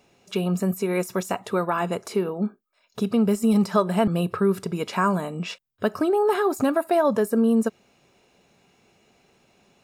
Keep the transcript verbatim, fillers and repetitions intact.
James and Sirius were set to arrive at two. Keeping busy until then may prove to be a challenge, but cleaning the house never failed as a means of